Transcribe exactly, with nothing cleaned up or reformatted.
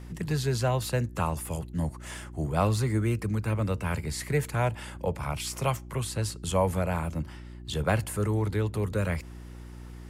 Deden ze zelfs zijn taalfout nog, hoewel ze geweten moet hebben dat haar geschrift haar op haar strafproces zou verraden. Ze werd veroordeeld door de rechter.